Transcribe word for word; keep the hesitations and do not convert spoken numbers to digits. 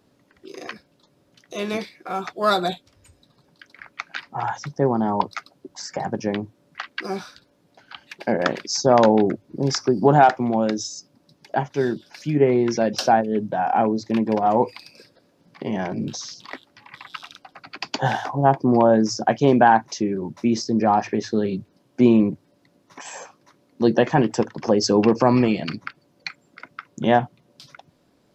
Yeah. In there? Uh, where are they? Uh, I think they went out scavenging. Uh. Alright, so basically what happened was, after a few days I decided that I was going to go out, and uh, what happened was I came back to Beast and Josh basically being, like, they kind of took the place over from me, and yeah.